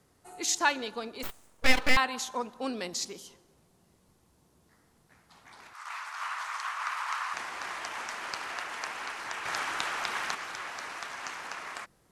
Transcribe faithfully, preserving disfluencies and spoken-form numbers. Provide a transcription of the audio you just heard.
Steinigung ist barbarisch und unmenschlich.